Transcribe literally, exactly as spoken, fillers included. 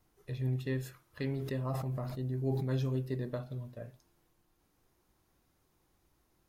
Geneviève Primiterra font partie du groupe Majorité départementale.